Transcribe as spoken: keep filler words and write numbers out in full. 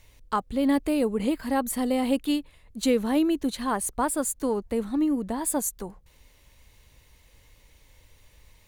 आपले नाते एवढे खराब झाले आहे की जेव्हाही मी तुझ्या आसपास असतो तेव्हा मी उदास असतो.